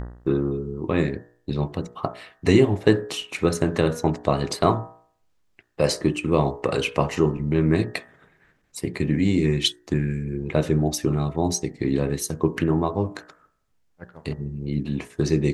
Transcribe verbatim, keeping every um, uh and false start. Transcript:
Euh, ouais, ils ont pas de pra- D'ailleurs, en fait, tu vois, c'est intéressant de parler de ça, parce que tu vois, on pa- je parle toujours du même mec, c'est que lui, euh, je te l'avais mentionné avant, c'est qu'il avait sa copine au Maroc, D'accord. et il faisait des